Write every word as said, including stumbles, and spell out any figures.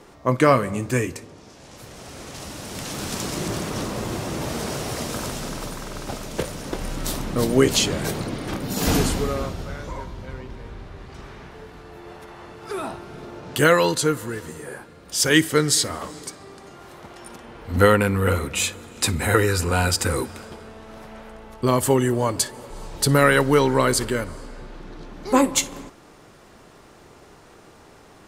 I'm going, indeed. A witcher. This would have abandoned everything. Geralt of Rivia, safe and sound. Vernon Roach, Temeria's last hope. Laugh all you want. Temeria will rise again. Roach!